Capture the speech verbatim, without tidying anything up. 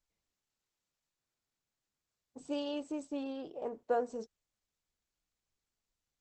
Sí, sí, sí. Entonces,